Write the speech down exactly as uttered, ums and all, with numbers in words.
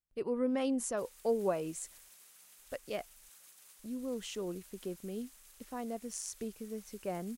It will remain so always. But yet, you will surely forgive me if I never speak of it again.